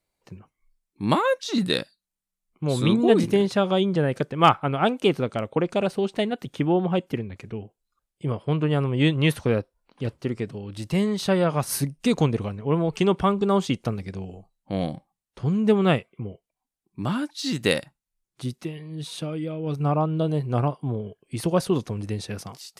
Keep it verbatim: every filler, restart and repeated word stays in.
っての。マジで？もうみんな自転車がいいんじゃないかって、まあ、あの、アンケートだからこれからそうしたいなって希望も入ってるんだけど、今本当にあの、ニュースとかでやってるけど、自転車屋がすっげえ混んでるからね。俺も昨日パンク直し行ったんだけど、うん。とんでもない、もう。マジで？自転車屋は並んだね。なら、もう、忙しそうだったもん、自転車屋さん。自